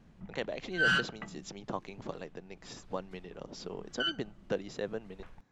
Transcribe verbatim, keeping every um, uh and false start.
Okay, but actually that just means it's me talking for like the next one minute or so. It's only been thirty-seven minutes.